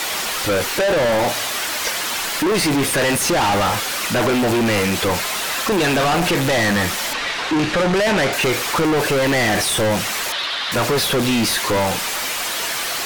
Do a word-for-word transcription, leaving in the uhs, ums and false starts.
però lui si differenziava da quel movimento, quindi andava anche bene. Il problema è che quello che è emerso da questo disco